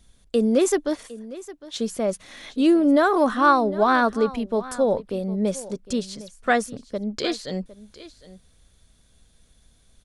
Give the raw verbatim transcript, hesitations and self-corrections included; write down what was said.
Elizabeth, Elizabeth, she says, you know how wildly people talk in Miss Letitia's present condition.